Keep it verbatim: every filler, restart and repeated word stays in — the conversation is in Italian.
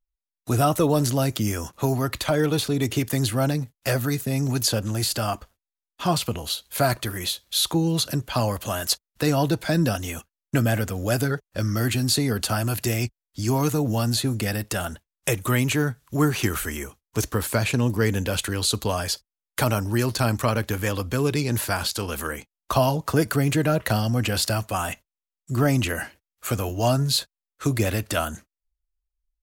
Without the ones like you, who work tirelessly to keep things running, everything would suddenly stop. Hospitals, factories, schools, and power plants, they all depend on you. No matter the weather, emergency, or time of day, you're the ones who get it done. At Grainger, we're here for you with professional-grade industrial supplies. Count on real-time product availability and fast delivery. Call, click Grainger dot com, or just stop by. Grainger, for the ones who get it done.